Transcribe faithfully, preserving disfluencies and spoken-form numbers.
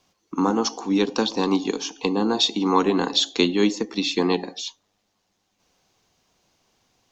manos cubiertas de anillos, enanas y morenas, que yo hice prisioneras.